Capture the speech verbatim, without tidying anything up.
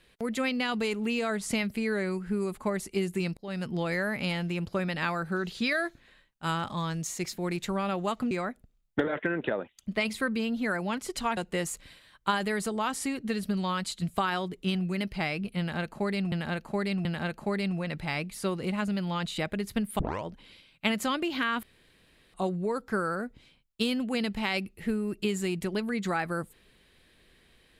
We're joined now by Lior Samfiru, who, of course, is the employment lawyer and the Employment Hour heard here uh, on six forty Toronto. Welcome, Lior. Good afternoon, Kelly. Thanks for being here. I wanted to talk about this. Uh, there's a lawsuit that has been launched and filed in Winnipeg, in a court in, in a court in, in a court in Winnipeg. So it hasn't been launched yet, but it's been filed, and it's on behalf of a worker in Winnipeg who is a delivery driver